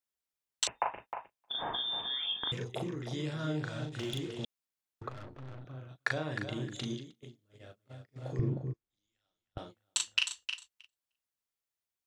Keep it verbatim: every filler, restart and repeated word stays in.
irukuru ry'ihanga riri kandi riri inyuma ya kuruguru